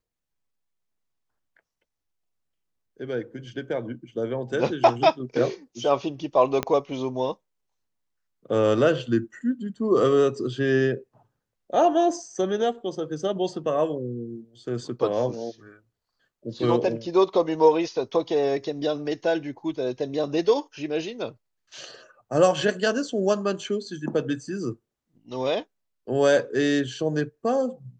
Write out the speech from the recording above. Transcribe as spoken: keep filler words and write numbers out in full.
Eh ben écoute, je l'ai perdu. Je l'avais en tête et je viens juste de le perdre. C'est un film qui parle de quoi, plus ou moins? Euh, là, je l'ai plus du tout. Euh, attends, j'ai. Ah mince, ça m'énerve quand ça fait ça. Bon, c'est pas grave, on... c'est c'est pas Pas de grave, hein, souci. mais on peut. Sinon, t'aimes on- qui d'autre comme humoriste? Toi qui, qui aimes bien le métal, du coup, t'a- t'aimes bien Dedo, j'imagine? Alors, j'ai regardé son one-man show, si je dis pas de bêtises. Ouais. Ouais, et j'en ai pas